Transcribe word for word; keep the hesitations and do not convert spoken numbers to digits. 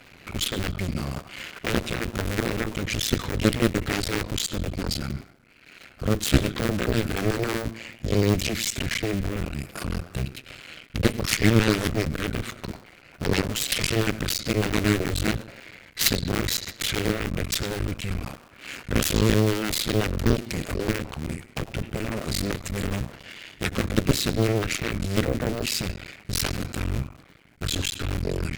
Brusela plynulo. Letěli po vodu, takže se chodidly dokázala postavit na zem. Ruce vykloubily v ramenou, je nejdřív strašně bolely, ale teď, kdy už neměl hodně bradavku a neustřižené prsty na levé noze, se bolest třelila do celého těla. Rozměnila se na buňky a molekuly, potopila a zmrtvila, jako kdyby se v něm našla díra, do ní se zaмотalo a zůstala v ní ležet.